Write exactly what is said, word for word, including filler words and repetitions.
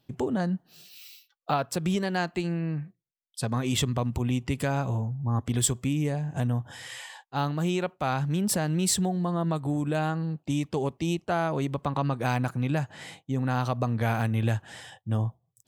ipunan at sabihin na nating sa mga isyong pampolitika o mga filosofiya, ano, ang mahirap pa, minsan mismong mga magulang, tito o tita o iba pang kamag-anak nila yung nakakabanggaan nila, no?